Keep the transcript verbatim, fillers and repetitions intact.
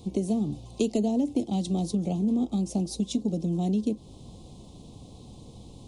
इंतजाम। एक अदालत ने आज माजूल रहनुमा आंग सान सूची को बदनवानी के